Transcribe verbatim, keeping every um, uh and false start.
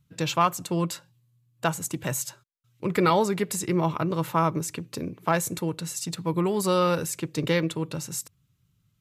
der schwarze Tod, das ist die Pest. Und genauso gibt es eben auch andere Farben. Es gibt den weißen Tod, das ist die Tuberkulose. Es gibt den gelben Tod, das ist